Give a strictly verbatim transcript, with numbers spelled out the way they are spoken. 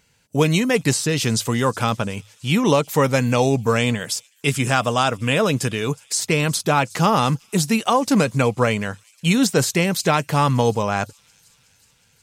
When you make decisions for your company, you look for the no-brainers. If you have a lot of mailing to do, Stamps dot com is the ultimate no-brainer. Use the Stamps dot com mobile app.